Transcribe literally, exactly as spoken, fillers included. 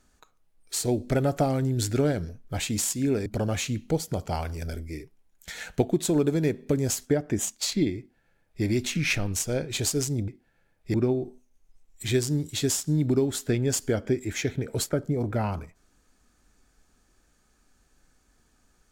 jsou prenatálním zdrojem naší síly pro naší postnatální energii. Pokud jsou ledviny plně spjaty s či, je větší šance, že se z ní budou, že, z ní, že s ní budou stejně spjaty i všechny ostatní orgány.